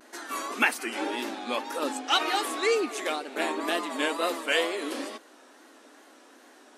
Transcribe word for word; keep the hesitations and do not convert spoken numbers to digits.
Master, you in luck, cause up your sleeve, she got a brand of magic never fails.